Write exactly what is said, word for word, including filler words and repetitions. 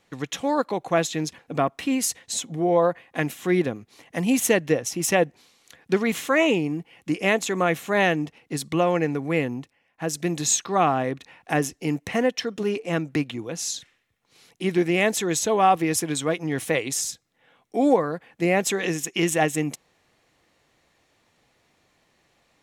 rhetorical questions about peace, war, and freedom. And he said this, he said, the refrain, "The answer, my friend, is blown in the wind," has been described as impenetrably ambiguous. Either the answer is so obvious it is right in your face, or the answer is, is as in